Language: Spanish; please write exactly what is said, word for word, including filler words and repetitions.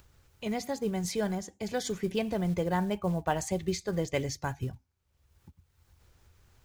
En estas dimensiones es lo suficientemente grande como para ser visto desde el espacio.